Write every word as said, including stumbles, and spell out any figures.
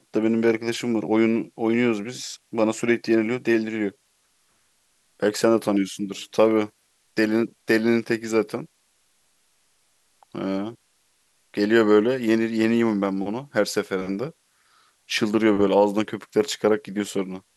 Da benim bir arkadaşım var. Oyun oynuyoruz biz. Bana sürekli yeniliyor, deliriyor. Belki sen de tanıyorsundur. Tabii. Delinin, delinin teki zaten. Ha. Geliyor böyle. Yeni, yeniyim ben bunu her seferinde. Çıldırıyor böyle ağzından köpükler çıkarak gidiyor sonra.